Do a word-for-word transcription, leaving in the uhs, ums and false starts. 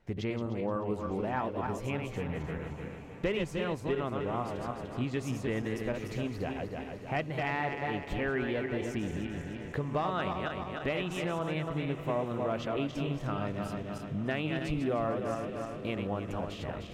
that Jalen Warren was ruled out with his hamstring injury. Benny Snell's been on the roster. He's just he's been a special teams guy. Hadn't had a carry yet this season. Combined, yeah, Benny Snell and Anthony McFarland rushed eighteen times, ninety-two yards, and one touchdown.